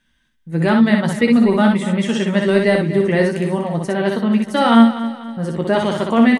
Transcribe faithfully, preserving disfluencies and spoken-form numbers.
וגם מספיק מגוון בשביל מישהו שבאמת לא יודע בדיוק לאיזה כיוון הוא רוצה ללכת במקצוע, אז זה פותח לך כל מיני